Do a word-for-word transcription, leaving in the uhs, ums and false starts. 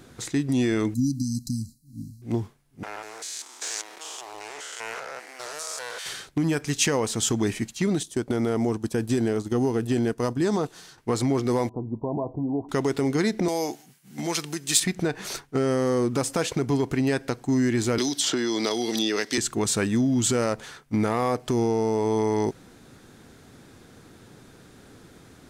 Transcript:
Последние годы это, ну, ну, не отличалось особой эффективностью. Это, наверное, может быть отдельный разговор, отдельная проблема. Возможно, вам как дипломату неловко об этом говорить, но, может быть, действительно э, достаточно было принять такую резолюцию на уровне Европейского Союза, НАТО.